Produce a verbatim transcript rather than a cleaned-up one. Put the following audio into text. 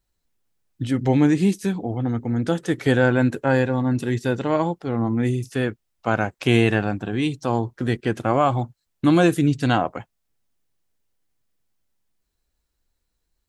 Yo, vos me dijiste, o bueno, me comentaste que era, la, ent- ah, era una entrevista de trabajo, pero no me dijiste para qué era la entrevista o de qué trabajo. No me definiste nada, pues.